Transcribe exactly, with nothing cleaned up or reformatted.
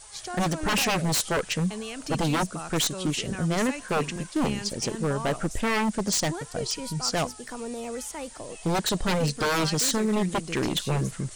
Under the pressure of misfortune, or the yoke of persecution, a man of courage begins, as it were, by preparing for the sacrifice of himself. He looks upon his days as so many victories won from